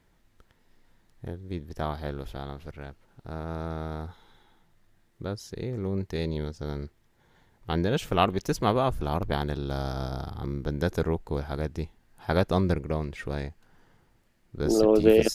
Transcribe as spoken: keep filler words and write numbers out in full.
البيت بتاعه حلو فعلا في الراب. آه بس ايه لون تاني مثلا؟ ما عندناش في العربي. تسمع بقى في العربي عن ال عن بندات الروك والحاجات دي، حاجات اندر جراوند شويه، بس اللي هو بتيجي في زي الس...